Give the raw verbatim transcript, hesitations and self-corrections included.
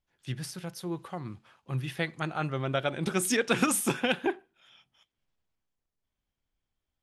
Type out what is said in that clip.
Wie bist du dazu gekommen? Und wie fängt man an, wenn man daran interessiert ist?